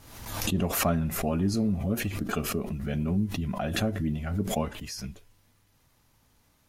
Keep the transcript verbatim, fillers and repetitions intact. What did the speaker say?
Jedoch fallen in Vorlesungen häufig Begriffe und Wendungen, die im Alltag weniger gebräuchlich sind.